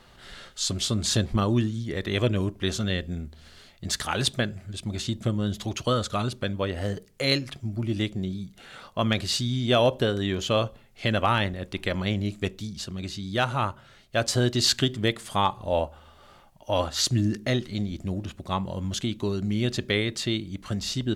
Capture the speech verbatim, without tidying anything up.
som sådan sendte mig ud i, at Evernote blev sådan en, en skraldespand, hvis man kan sige det på en måde, en struktureret skraldespand, hvor jeg havde alt muligt liggende i. Og man kan sige, jeg opdagede jo så hen ad vejen, at det gav mig egentlig ikke værdi, så man kan sige, jeg har, jeg har taget det skridt væk fra at og smide alt ind i et notesprogram, og måske gået mere tilbage til i princippet